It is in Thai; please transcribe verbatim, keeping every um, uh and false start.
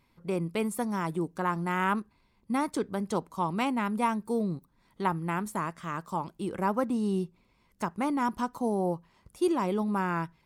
เด่นเป็นสง่าอยู่กลางน้ำณจุดบรรจบของแม่น้ำย่างกุ้งลำน้ำสาขาของอิระวดีกับแม่น้ำพะโคที่ไหลลงมา